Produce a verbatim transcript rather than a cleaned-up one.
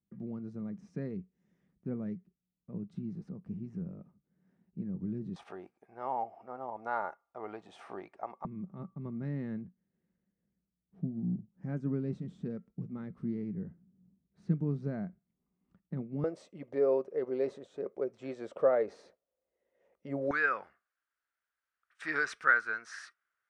everyone doesn't like to say. They're like, oh, Jesus, okay, he's a, you know, religious freak. No, no, no, I'm not a religious freak. I'm, I'm, I'm a man who has a relationship with my Creator. Simple as that. And once you build a relationship with Jesus Christ, you will feel His presence.